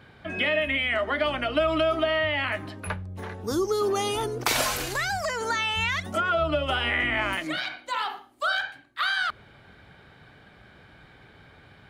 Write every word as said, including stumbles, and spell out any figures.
Get in here. We're going to Lululand. Lululand? Lululand? Lululand. Shut the fuck up!